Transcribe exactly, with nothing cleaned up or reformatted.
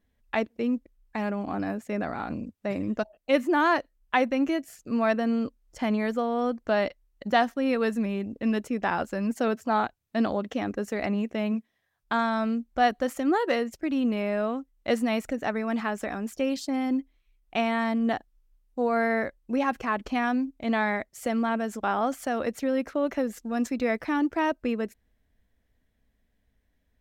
I think, I don't want to say the wrong thing, but it's not, I think it's more than ten years old, but definitely it was made in the two thousands, so it's not an old campus or anything. Um, but the sim lab is pretty new. It's nice because everyone has their own station, and for we have C A D C A M in our sim lab as well, so it's really cool because once we do our crown prep, we would